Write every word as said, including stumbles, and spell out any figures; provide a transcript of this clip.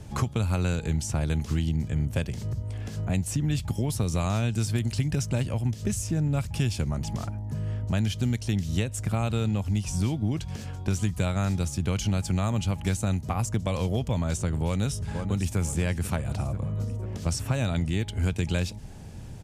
Kuppelhalle im Silent Green im Wedding. Ein ziemlich großer Saal, deswegen klingt das gleich auch ein bisschen nach Kirche manchmal. Meine Stimme klingt jetzt gerade noch nicht so gut. Das liegt daran, dass die deutsche Nationalmannschaft gestern Basketball-Europameister geworden ist und ich das sehr gefeiert habe. Was Feiern angeht, hört ihr gleich